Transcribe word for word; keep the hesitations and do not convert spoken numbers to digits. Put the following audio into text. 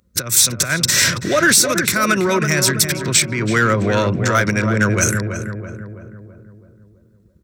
stuff sometimes. What are some of the common road hazards people should be aware of while driving in winter weather?